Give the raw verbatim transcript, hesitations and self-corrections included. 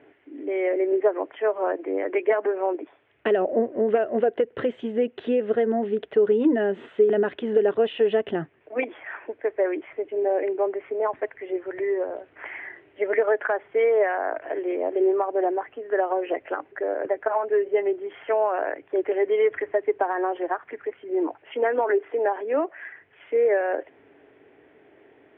les, les mésaventures des, des guerres de Vendée. Alors, on, on va, on va peut-être préciser qui est vraiment Victorine. C'est la marquise de la Roche-Jacquelin. Oui, tout à fait, oui. C'est une, une bande dessinée en fait que j'ai voulu, euh, j'ai voulu retracer euh, les, les mémoires de la marquise de la Roche-Jacquelin. Donc, euh, la quarante-deuxième édition euh, qui a été rédigée et préfacée par Alain Gérard plus précisément. Finalement, le scénario, c'est euh,